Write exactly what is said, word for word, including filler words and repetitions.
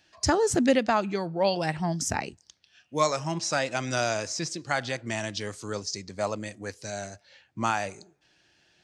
Tell us a bit about your role at HomeSite. Well, at HomeSite, I'm the assistant project manager for real estate development with uh, my